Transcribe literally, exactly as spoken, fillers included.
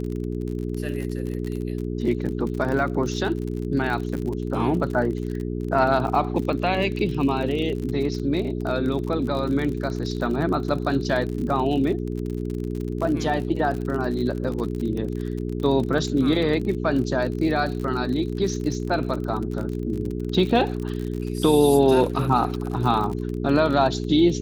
चलिए चलिए ठीक है। ठीक है, तो पहला क्वेश्चन मैं आपसे पूछता हूँ, हम्म बताइए। अ, आपको पता है कि हमारे देश में लोकल गवर्नमेंट का सिस्टम है, मतलब पंचायत गांवों में हम्म पंचायती राज प्रणाली ल- होती है। तो प्रश्न ये है कि पंचायती राज प्रणाली किस स्तर पर काम करती है? ठीक है, किस तो स्तर पर? हाँ हाँ मतलब राष्ट्रीय